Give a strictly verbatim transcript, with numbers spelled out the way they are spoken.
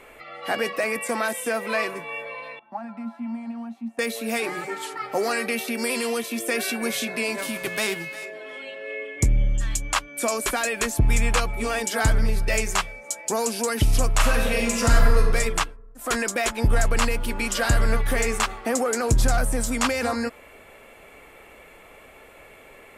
I've been thinking to myself lately, wonder did she mean it when she say she hate me? I wonder did she mean it when she say she wish she didn't keep the baby? Told Sally to speed it up, you ain't driving Miss Daisy. Rolls Royce truck touch, yeah, you driving little baby. From the back and grab a neck, you be driving her crazy. Ain't worked no job since we met, I'm the